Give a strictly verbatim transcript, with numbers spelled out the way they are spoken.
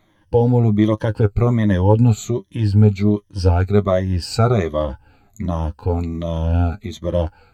pomolu bilo kakve promjene u odnosu između Zagreba i Sarajeva nakon uh, izbora